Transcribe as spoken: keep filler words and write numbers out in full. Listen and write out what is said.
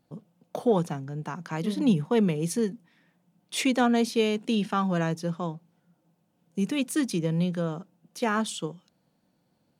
扩展跟打开，就是你会每一次去到那些地方回来之后，你对自己的那个枷锁